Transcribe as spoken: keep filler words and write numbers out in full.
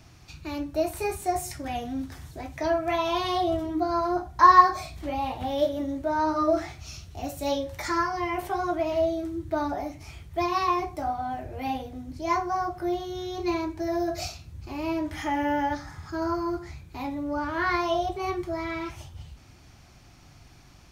And this is a swing, like a rainbow, a rainbow. It's a colorful rainbow, it's red, orange, yellow, green, and blue, and purple, and white, and black.